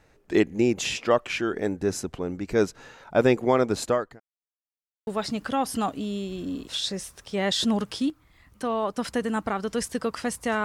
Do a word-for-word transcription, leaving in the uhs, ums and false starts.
it needs structure and discipline, because I think one of the start... Właśnie cross, no i wszystkie sznurki, to, to wtedy naprawdę to jest tylko kwestia